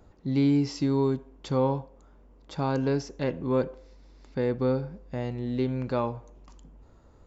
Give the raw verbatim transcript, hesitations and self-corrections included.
Lee Siew Choh Charles Edward Faber and Lin Gao